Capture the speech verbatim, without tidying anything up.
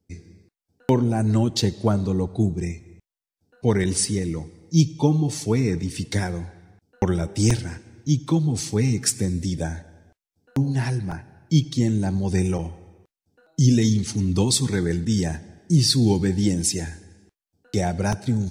por la noche cuando lo cubre, por el cielo y cómo fue edificado, por la tierra y cómo fue extendida, por un alma y quien la modeló, y le infundó su rebeldía y su obediencia, que habrá triunfado.